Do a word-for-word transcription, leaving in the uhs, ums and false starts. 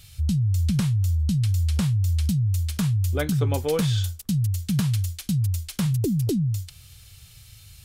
Length of my voice.